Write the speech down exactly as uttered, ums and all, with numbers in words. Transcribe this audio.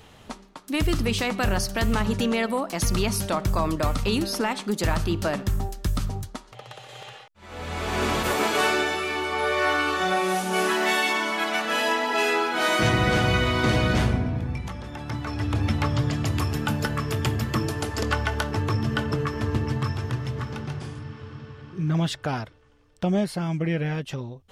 વિવિધ વિષય પર રસપ્રદ માહિતી મેળવો SBS dot com dot AU slash Gujarati પર. નમસ્કાર, તમે સાંભળી રહ્યા છો